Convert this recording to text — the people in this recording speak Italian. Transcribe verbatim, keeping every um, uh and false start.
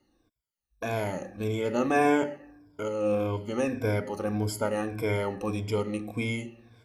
Eh, venire da me, eh, ovviamente potremmo stare anche un po' di giorni qui,